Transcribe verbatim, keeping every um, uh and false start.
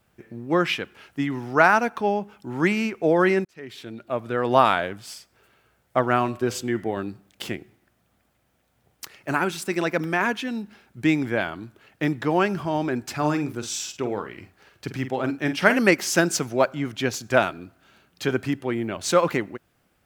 worship, the radical reorientation of their lives around this newborn king. And I was just thinking, like, imagine being them and going home and telling the story to people and, and trying to make sense of what you've just done to the people you know. So, okay,